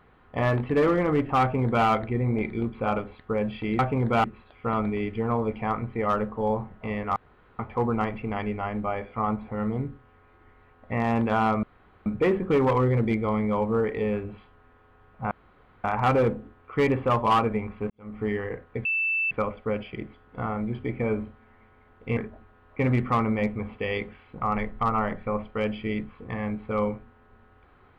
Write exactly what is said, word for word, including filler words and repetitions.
And today we're going to be talking about getting the oops out of spreadsheets. Talking about from the Journal of Accountancy article in October nineteen ninety-nine by Franz Herrmann. And um, basically what we're going to be going over is uh, uh, how to create a self-auditing system for your Excel spreadsheets. Um, just because it's going to be prone to make mistakes on, it, on our Excel spreadsheets, and so